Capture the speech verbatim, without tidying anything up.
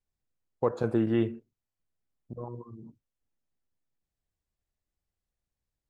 por Chantilly. No,